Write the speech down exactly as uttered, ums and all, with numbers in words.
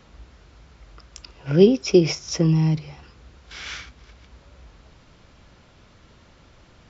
выйти из сценария